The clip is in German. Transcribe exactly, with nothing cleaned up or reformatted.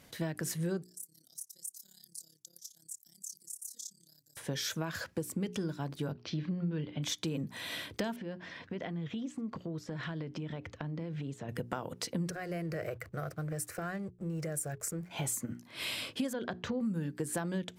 Werkes Würgassen in Ostwestfalen soll Deutschlands einziges Zwischenlager für schwach bis mittelradioaktiven Müll entstehen. Dafür wird eine riesengroße Halle direkt an der Weser gebaut, im Dreiländereck Nordrhein-Westfalen, Niedersachsen, Hessen. Hier soll Atommüll gesammelt